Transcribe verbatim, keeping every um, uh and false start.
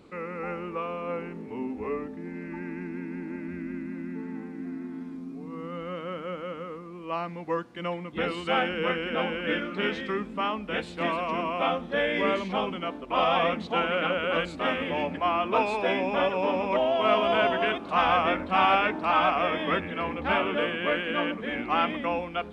Well, I'm a-working. Well, I'm a-working on a building. Yes, I'm working on a building. 'Tis true foundation. Yes, 'tis a true foundation. Well, I'm holding up the bloodstained banner for my Lord. Well, I never get tired, tired, tired, working on a building. I'm going up